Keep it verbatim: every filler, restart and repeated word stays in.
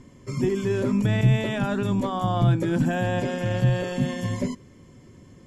दिल में अरमान है।